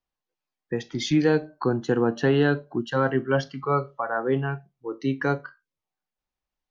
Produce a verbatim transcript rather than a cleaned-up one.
Pestizidak, kontserbatzaileak, kutsagarri plastikoak, parabenak, botikak...